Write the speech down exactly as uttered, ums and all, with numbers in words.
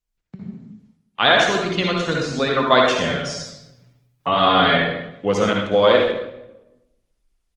I actually became a translator by chance. I was unemployed.